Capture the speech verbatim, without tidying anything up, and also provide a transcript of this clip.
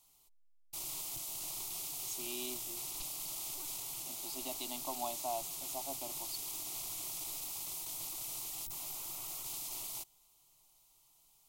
Sí, sí. Entonces ya tienen como esas, esas repercusiones.